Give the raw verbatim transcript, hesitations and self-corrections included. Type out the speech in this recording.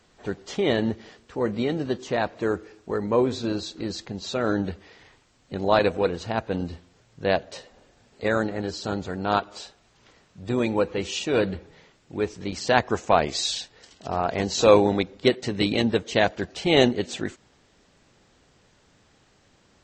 Chapter ten, toward the end of the chapter, where Moses is concerned, in light of what has happened, that Aaron and his sons are not doing what they should with the sacrifice. Uh, and so when we get to the end of chapter ten, it's referred